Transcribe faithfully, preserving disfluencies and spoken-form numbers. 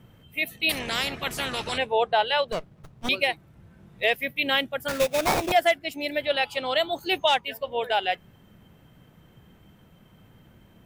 उनसठ परसेंट लोगों ने वोट डाला है उधर, ठीक है। उनसठ परसेंट लोगों ने इंडिया साइड कश्मीर में जो इलेक्शन हो रहे हैं मुख्तलिफ पार्टीज को वोट डाला है।